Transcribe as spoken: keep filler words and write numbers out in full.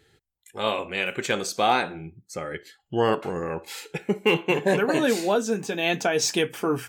Oh, man, I put you on the spot, and sorry. There really wasn't an anti-skip for